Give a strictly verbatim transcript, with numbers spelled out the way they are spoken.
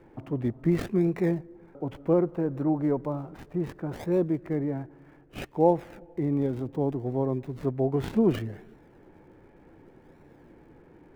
Tudi pismenke odprte, drugi jo pa stiska sebi, ker je škof in je zato odgovoren tudi za bogoslužje.